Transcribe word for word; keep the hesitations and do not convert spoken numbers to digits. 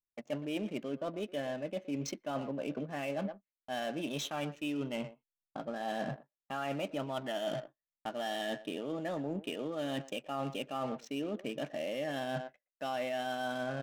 Châm biếm thì tôi có biết ờ, mấy cái phim sitcom của Mỹ cũng hay lắm. Ờ, ví dụ như Seinfeld nè, hoặc là How I Met Your Mother, hoặc là kiểu nếu mà muốn kiểu ờ, trẻ con trẻ con một xíu thì có thể ờ, coi ờ,